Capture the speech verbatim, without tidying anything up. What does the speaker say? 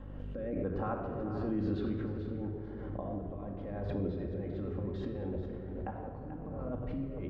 Thank the top ten cities this week for listening on the podcast. I want to say thanks to the folks in Alabama, P A,